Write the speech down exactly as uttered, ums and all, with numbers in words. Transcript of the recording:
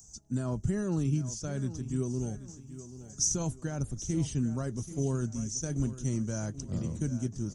Now, apparently, he decided to do a little self-gratification right before the segment came back, and he couldn't get to his